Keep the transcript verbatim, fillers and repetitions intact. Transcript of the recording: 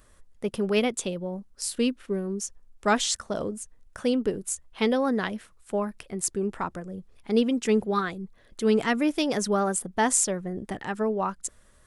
They can wait at table, sweep rooms, brush clothes, clean boots, handle a knife, fork, and spoon properly, and even drink wine, doing everything as well as the best servant that ever walked.